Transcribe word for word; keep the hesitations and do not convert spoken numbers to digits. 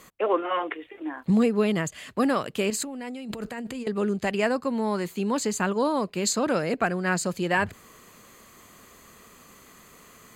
Egunon, Cristina. Muy buenas. Bueno, que es un año importante y el voluntariado, como decimos, es algo que es oro, ¿eh? Para una sociedad